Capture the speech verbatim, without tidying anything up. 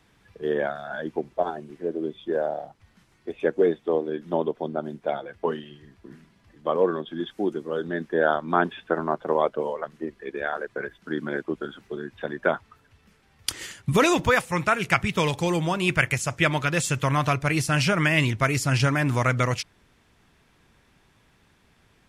e ai compagni. Credo che sia, che sia questo il nodo fondamentale. Poi il valore non si discute, probabilmente a Manchester non ha trovato l'ambiente ideale per esprimere tutte le sue potenzialità. Volevo poi affrontare il capitolo Kolo Muani, perché sappiamo che adesso è tornato al Paris Saint-Germain. Il Paris Saint-Germain vorrebbero